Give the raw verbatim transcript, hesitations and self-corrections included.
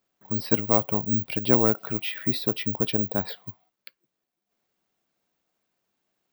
È conservato un pregevole crocifisso cinquecentesco.